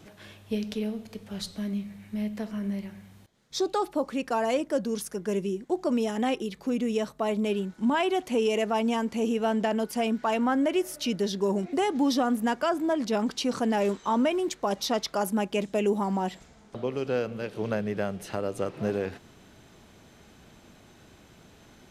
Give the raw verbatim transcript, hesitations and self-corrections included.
Երկիրով պիտի պաշտպանի մեր տղաները։ Շուտով փոքրիկ Արայեկը դուրս կգրվի ու կմիանա իր քույր ու եղբայրներին։ Մայրը թե երևանյան, թե հիվանդանոցային պայմաններից չի դժգոհում, դե բուժանձնակազմն էլ ջանք չի խնայում ամեն ինչ պատշաճ կազմակերպելու համար։ Բոլորը ունեն իրանց հարազատները